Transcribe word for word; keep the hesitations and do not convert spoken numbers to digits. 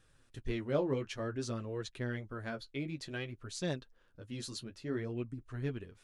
To pay railroad charges on ores carrying perhaps eighty to ninety percent of useless material would be prohibitive.